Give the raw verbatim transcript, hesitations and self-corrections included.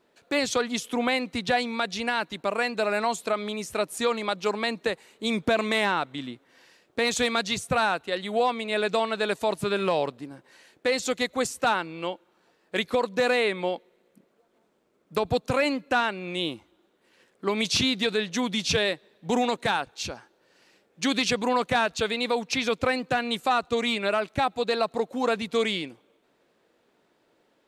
Penso agli strumenti già immaginati per rendere le nostre amministrazioni maggiormente impermeabili. Penso ai magistrati, agli uomini e alle donne delle forze dell'ordine. Penso che quest'anno ricorderemo, dopo trent'anni, l'omicidio del giudice Bruno Caccia. Giudice Bruno Caccia veniva ucciso trent'anni fa a Torino, era il capo della procura di Torino.